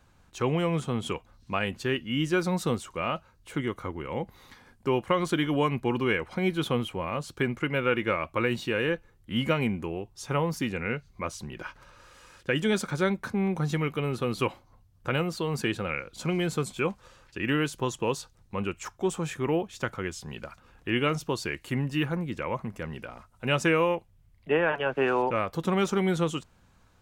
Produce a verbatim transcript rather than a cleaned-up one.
정우영 선수, 마인츠의 이재성 선수가 출격하고요. 또 프랑스 리그 일 보르도의 황의조 선수와 스페인 프리메라리가 발렌시아의 이강인도 새로운 시즌을 맞습니다. 자, 이 중에서 가장 큰 관심을 끄는 선수, 단연 센세이셔널 손흥민 선수죠. 자, 일요일 스포츠 버스 먼저 축구 소식으로 시작하겠습니다. 일간 스포츠의 김지한 기자와 함께합니다. 안녕하세요. 네, 안녕하세요. 자, 토트넘의 손흥민 선수